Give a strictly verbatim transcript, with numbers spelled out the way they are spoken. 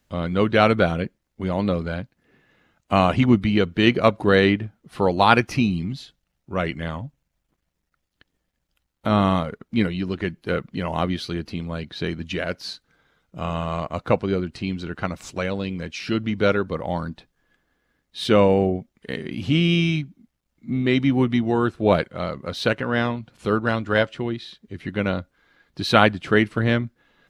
uh, no doubt about it. We all know that. Uh, he would be a big upgrade for a lot of teams right now. Uh, you know, you look at, uh, you know, obviously a team like, say, the Jets, uh, a couple of the other teams that are kind of flailing that should be better but aren't. So he maybe would be worth, what, uh, a second round, third round draft choice if you're going to decide to trade for him.